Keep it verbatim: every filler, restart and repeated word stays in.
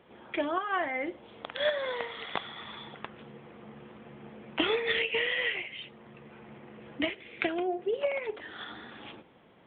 gosh. Oh my gosh. That's so weird.